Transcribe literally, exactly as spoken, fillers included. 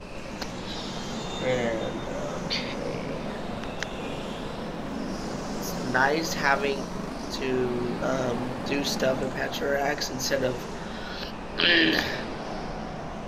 And okay, it's nice having to um, do stuff in Patrorax instead of